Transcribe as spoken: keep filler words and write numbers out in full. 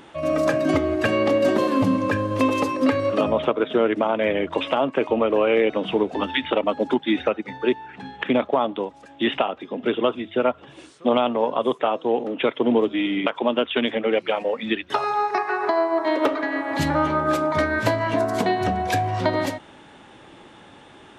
La nostra pressione rimane costante, come lo è non solo con la Svizzera ma con tutti gli Stati membri, fino a quando gli Stati, compreso la Svizzera, non hanno adottato un certo numero di raccomandazioni che noi abbiamo indirizzato.